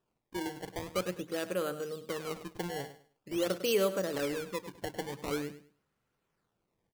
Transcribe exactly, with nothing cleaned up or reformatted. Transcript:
Sí, lo importante es reciclar, pero dándole un tono así como divertido para la audiencia que está como tal